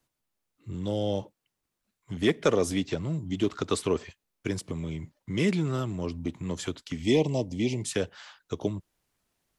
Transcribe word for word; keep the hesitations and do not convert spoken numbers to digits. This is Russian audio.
но вектор развития, ну, ведет к катастрофе. В принципе, мы медленно, может быть, но все-таки верно движемся к какому-то